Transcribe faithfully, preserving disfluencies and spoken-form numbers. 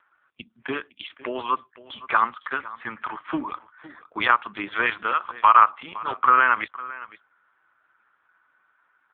да използват гигантска центрофуга, която да извежда апарати на определена височина.